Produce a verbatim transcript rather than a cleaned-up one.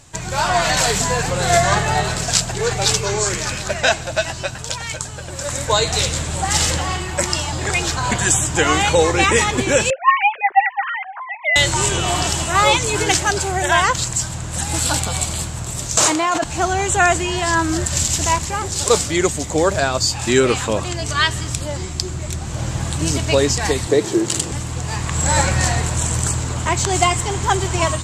Spike it. Just stone cold it. Ryan, you're gonna come to her left. And now the pillars are the um the backdrop. What a beautiful courthouse. Beautiful. Yeah, the glasses too. This is a place to take pictures. Actually, that's gonna come to the other side.